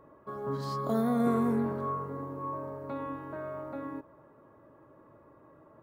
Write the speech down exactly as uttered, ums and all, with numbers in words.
Sun.